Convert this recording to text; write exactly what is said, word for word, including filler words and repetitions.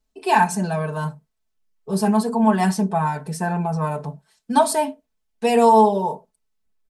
¿Y qué hacen, la verdad? O sea, no sé cómo le hacen para que sea más barato. No sé, pero